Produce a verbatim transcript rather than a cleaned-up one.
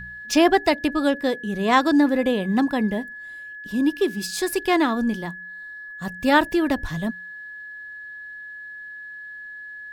നിക്ഷേപത്തട്ടിപ്പുകൾക്ക് ഇരയാകുന്നവരുടെ എണ്ണം കണ്ട് എനിക്ക് വിശ്വസിക്കാനാവുന്നില്ല. അത്യാർത്തിയുടെ ഫലം.